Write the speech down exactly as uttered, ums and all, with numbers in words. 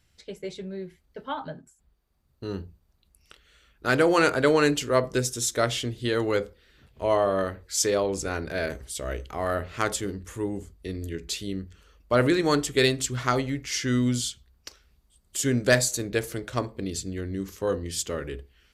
which case they should move departments. Hmm. I don't want to. I don't want to interrupt this discussion here with our sales and uh, sorry, our how to improve in your team. But I really want to get into how you choose to invest in different companies in your new firm you started.